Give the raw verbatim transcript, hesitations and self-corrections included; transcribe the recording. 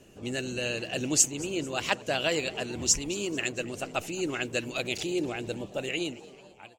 من المسلمين وحتى غير المسلمين، عند المثقفين وعند المؤرخين وعند المطلعين.